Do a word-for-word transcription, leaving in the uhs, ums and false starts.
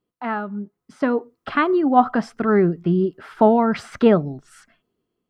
Um, so can you walk us through the four skills